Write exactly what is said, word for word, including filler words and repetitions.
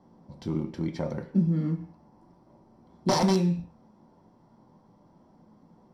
to to each other. Mm-hmm. Yeah, I mean,